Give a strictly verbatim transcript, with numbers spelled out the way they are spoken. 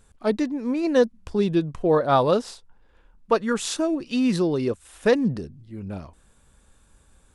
"I didn't mean it," pleaded poor Alice. "But you're so easily offended, you know."